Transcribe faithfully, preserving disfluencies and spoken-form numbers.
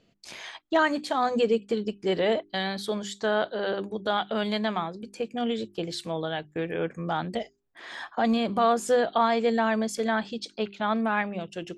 Yani çağın gerektirdikleri e, sonuçta e, bu da önlenemez bir teknolojik gelişme olarak görüyorum ben de. Hani bazı aileler mesela hiç ekran vermiyor çocuk